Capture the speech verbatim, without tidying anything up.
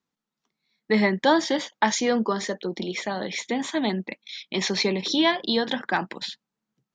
Desde entonces ha sido un concepto utilizado extensamente en sociología y otros campos.